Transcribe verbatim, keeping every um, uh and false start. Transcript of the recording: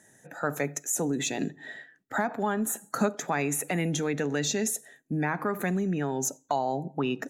perfect solution. Prep once, cook twice, and enjoy delicious, macro-friendly meals all week